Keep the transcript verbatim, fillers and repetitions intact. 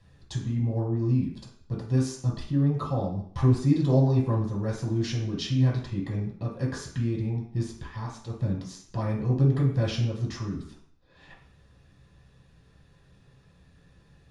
to be more relieved, but this appearing calm proceeded only from the resolution which he had taken of expiating his past offense by an open confession of the truth.